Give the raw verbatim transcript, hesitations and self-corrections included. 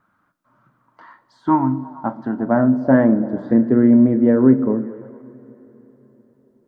Soon after the band signed to Century Media Records.